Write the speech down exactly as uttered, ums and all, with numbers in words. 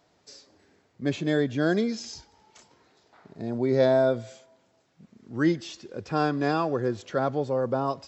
Missionary journeys, and we have reached a time now where his travels are about